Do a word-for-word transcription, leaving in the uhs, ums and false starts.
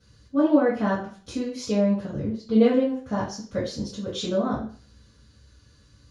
One wore a cap of two staring colors, denoting the class of persons to which she belonged.